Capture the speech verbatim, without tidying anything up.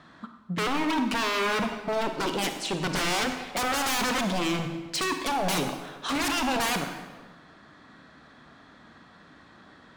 Very good, mutely answered the dog, and went at it again, tooth and nail, harder than ever.